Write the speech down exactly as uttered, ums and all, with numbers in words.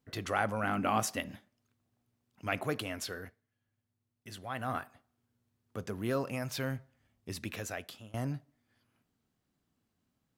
to drive around Austin? My quick answer is why not? But the real answer is because I can,